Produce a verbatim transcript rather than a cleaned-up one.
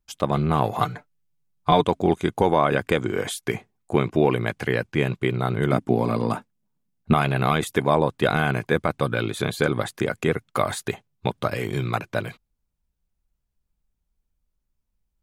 kiinnostavan nauhan. Auto kulki kovaa ja kevyesti, kuin puoli metriä tienpinnan yläpuolella. Nainen aisti valot ja äänet epätodellisen selvästi ja kirkkaasti, mutta ei ymmärtänyt.